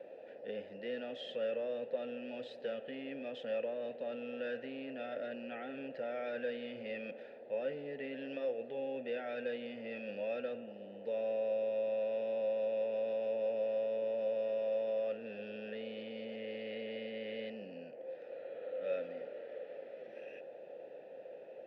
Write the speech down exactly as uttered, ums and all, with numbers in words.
اهدنا الصراط المستقيم صراط الذين أنعمت عليهم غير المغضوب عليهم ولا الضالين آمين.